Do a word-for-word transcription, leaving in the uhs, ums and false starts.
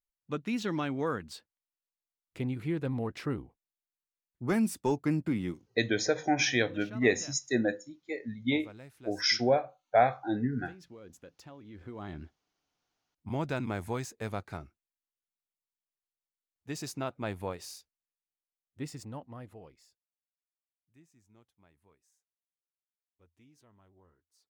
But these are my words. Can you hear them more true? When spoken to you. Et de s'affranchir de biais systématiques liés au choix par un humain. These words that tell you who I am. More than my voice ever can. This is not my voice. This is not my voice. This is not my voice. But these are my words.